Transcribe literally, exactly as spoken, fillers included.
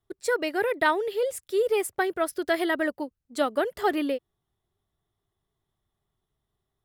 ଉଚ୍ଚ ବେଗର downhill ski race ପାଇଁ ପ୍ରସ୍ତୁତ ହେଲାବେଳକୁ ଜଗନ୍ ଥରିଲେ।